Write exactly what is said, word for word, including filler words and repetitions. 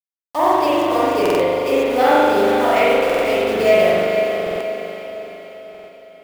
All things considered, it's lovely how everything came together.